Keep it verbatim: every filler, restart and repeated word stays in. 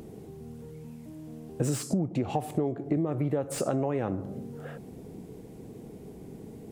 Es ist gut, die Hoffnung immer wieder zu erneuern.